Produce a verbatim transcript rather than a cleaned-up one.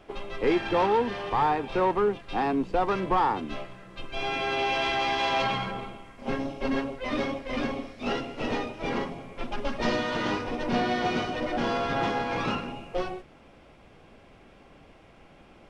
Eight gold, five silver, and seven bronze.